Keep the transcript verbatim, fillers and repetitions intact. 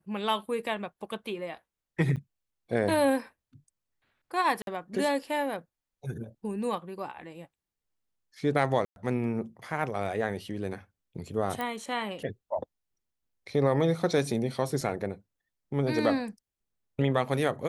เหมือนเราคุยกันแบบปกติเลยอะเอเอออก็อาจจะแบบก็เลือกแค่แบบเออหูหนวกดีกว่าอะไรเงี้ยคือตาบอดมันพลาดหลายๆอย่างในชีวิตเลยนะผมคิดว่าใช่ใช่แค่ตาบอดคือเราไม่เข้าใจสิ่งที่เขาสื่อสารกันอะมันอือาจจะแบบมมีบางคนที่แบบเออ